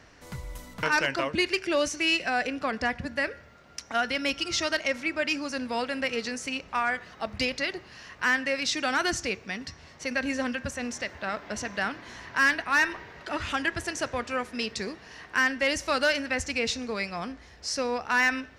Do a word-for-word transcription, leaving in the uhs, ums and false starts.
I'm completely out. closely uh, in contact with them. Uh, they're making sure that everybody who's involved in the agency are updated, and they've issued another statement saying that he's one hundred percent stepped out, uh, stepped down, and I'm a one hundred percent supporter of Me Too, and there is further investigation going on. So I am